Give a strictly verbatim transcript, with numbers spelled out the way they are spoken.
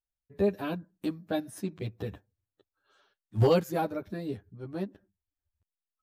and emancipated. Words याद रखना है ये, women